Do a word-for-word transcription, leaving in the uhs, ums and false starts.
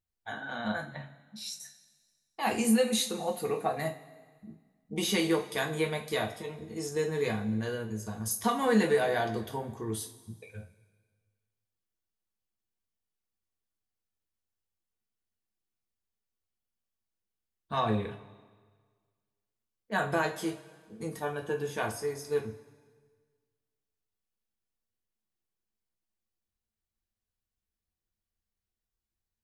Yani, işte. Ya, izlemiştim oturup, hani, bir şey yokken, yemek yerken izlenir yani. Neden izlenmesin? Tam öyle bir ayarda Tom Cruise filmleri. Hayır. Yani belki internete düşerse izlerim.